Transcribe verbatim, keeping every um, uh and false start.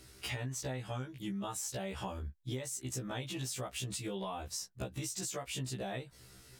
Can stay home, you must stay home. Yes, it's a major disruption to your lives, but this disruption today